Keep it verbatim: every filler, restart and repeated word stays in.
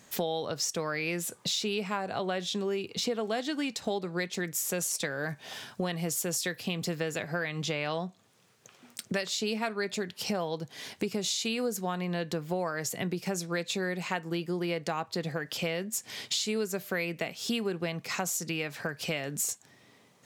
full of stories. She had allegedly she had allegedly told Richard's sister when his sister came to visit her in jail that she had Richard killed because she was wanting a divorce, and because Richard had legally adopted her kids, she was afraid that he would win custody of her kids.